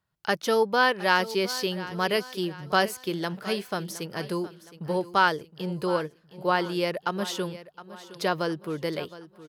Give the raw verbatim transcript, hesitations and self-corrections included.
ꯑꯆꯧꯕ ꯔꯥꯖ꯭ꯌꯁꯤꯡ ꯃꯔꯛꯀꯤ ꯕꯁꯀꯤ ꯂꯝꯈꯩꯐꯝꯁꯤꯡ ꯑꯗꯨ ꯚꯣꯄꯥꯜ, ꯏꯟꯗꯣꯔ, ꯒ꯭ꯋꯥꯂꯤꯌꯔ ꯑꯃꯁꯨꯡ ꯖꯕꯜꯄꯨꯔꯗ ꯂꯩ꯫